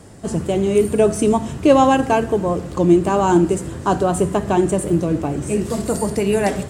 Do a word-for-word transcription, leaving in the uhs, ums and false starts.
este año y el próximo, que va a abarcar, como comentaba antes, a todas estas canchas en todo el país. El costo posterior a que